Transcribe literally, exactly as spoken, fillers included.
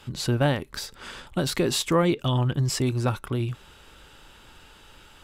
of x. Let's get straight on and see exactly